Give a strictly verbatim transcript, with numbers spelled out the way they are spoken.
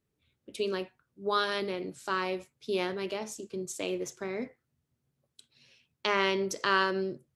between like one and five p.m., I guess you can say this prayer. And um,